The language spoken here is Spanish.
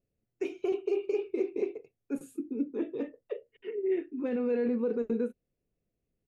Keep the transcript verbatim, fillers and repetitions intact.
Bueno, pero lo importante es